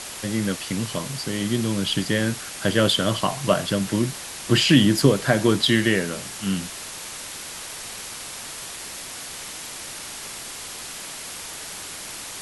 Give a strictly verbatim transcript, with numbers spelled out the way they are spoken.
一定的平衡，所以运动的时间还是要选好，晚上不不适宜做太过剧烈的。嗯。